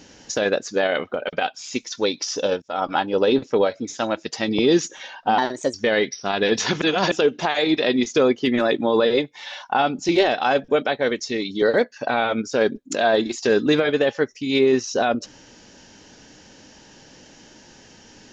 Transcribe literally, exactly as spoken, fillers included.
So that's there. We've got about six weeks of um, annual leave for working somewhere for ten years. Um, so it's very excited. But also paid, and you still accumulate more leave. Um, so yeah, I went back over to Europe. Um, so I used to live over there for a few years. Um,